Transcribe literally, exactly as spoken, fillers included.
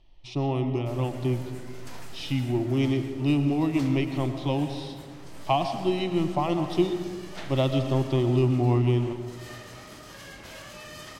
showing, but I don't think she will win it. Liv Morgan may come close, possibly even final two, but I just don't think Liv Morgan